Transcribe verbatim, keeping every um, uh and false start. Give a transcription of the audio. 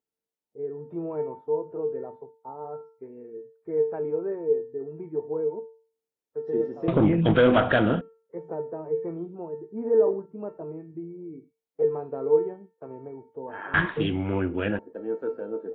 el último de nosotros, de las sofás, que, que salió de, de un videojuego. Entonces, sí, sí, sí, con, con Pedro Pascal, ¿no? Exacto, ese mismo. Y de la última también vi El Mandalorian, también me gustó bastante. Ah, sí, muy buena. También está esperando que